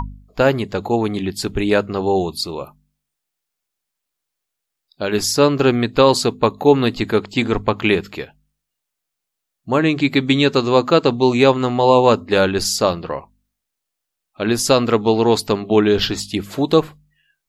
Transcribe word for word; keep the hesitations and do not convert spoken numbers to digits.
Тане такого нелицеприятного отзыва. Алессандро метался по комнате, как тигр по клетке. Маленький кабинет адвоката был явно маловат для Алессандро. Алессандро был ростом более шести футов,